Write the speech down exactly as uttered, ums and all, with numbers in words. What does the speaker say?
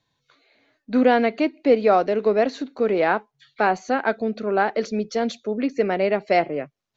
Durant aquest període el govern sud-coreà passa a controlar els mitjans públics de manera fèrria.